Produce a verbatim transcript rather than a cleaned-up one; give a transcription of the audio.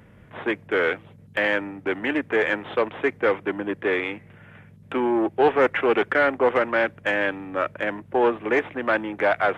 sector and the military and some sector of the military to overthrow the current government and uh, impose Leslie Manninga as